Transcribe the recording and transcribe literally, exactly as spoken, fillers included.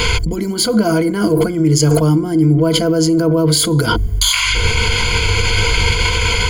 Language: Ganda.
Buli musoga alina okwenyumiriza kw'amaanyi mu bwakyabazinga bwa Busoga.